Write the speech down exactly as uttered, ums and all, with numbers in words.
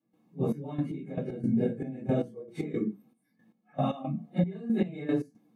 with one teacup doesn't do, then it does with two. Um, and the other thing is,